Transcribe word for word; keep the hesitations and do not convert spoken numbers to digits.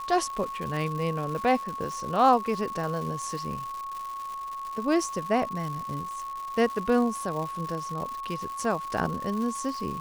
Just put your name then on the back of this, and I'll get it done in the city." The worst of that matter is that the bill so often does not get itself done in the city.